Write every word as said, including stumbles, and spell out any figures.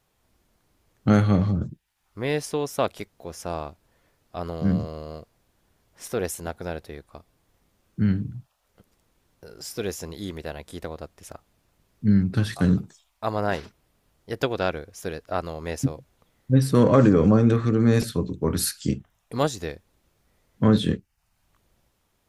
はいはいはい。瞑想さ、結構さ、あうん。のーストレスなくなるというか、うん。ストレスにいいみたいなの聞いたことあってさ。うん。確かあ、に。あんまない？やったことあるストレ、あの、瞑想？瞑想あるよ。マインドフル瞑想とか俺好き。マジで？マジ。